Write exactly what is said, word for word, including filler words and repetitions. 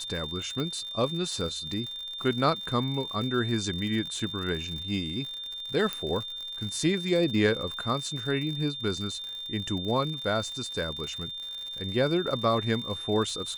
establishments, of necessity, could not come under his immediate supervision, he, therefore, conceived the idea of concentrating his business into one vast establishment, and gathered about him a force of